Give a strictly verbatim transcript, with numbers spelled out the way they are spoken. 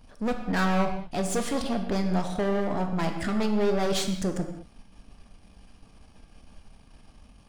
Look now, as if it had been the whole of my coming relation to the